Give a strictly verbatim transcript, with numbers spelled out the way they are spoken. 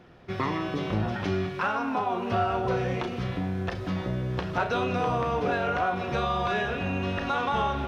I'm on my way. I don't know where I'm going. I'm on